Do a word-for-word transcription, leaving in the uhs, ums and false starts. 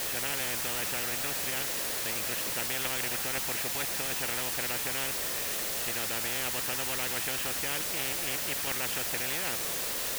en toda esa agroindustria, incluso también los agricultores, por supuesto, ese relevo generacional, sino también apostando por la cohesión social y, y, y por la sostenibilidad.